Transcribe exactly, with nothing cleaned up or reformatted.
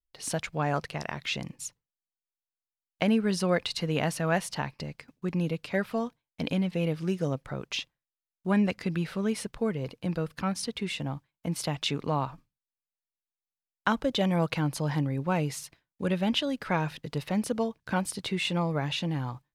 to such wildcat actions. Any resort to the S O S tactic would need a careful and innovative legal approach, one that could be fully supported in both constitutional and statute law. ALPA General Counsel Henry Weiss would eventually craft a defensible constitutional rationale